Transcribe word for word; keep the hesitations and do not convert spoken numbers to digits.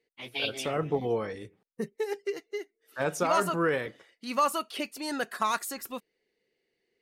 That's our boy. That's you've our also, brick. You've also kicked me in the coccyx before.